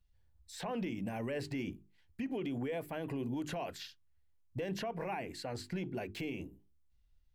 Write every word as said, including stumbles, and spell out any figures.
Sunday na rest day. People dey wear fine cloth go church, then chop rice and sleep like king.